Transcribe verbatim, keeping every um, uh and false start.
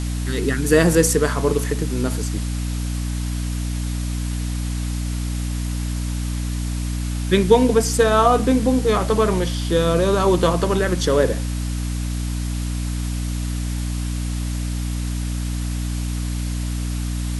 يعني زيها زي السباحه برضو في حته النفس دي. بينج بونج، بس اه البينج بونج يعتبر مش رياضه أوي، تعتبر لعبه شوارع.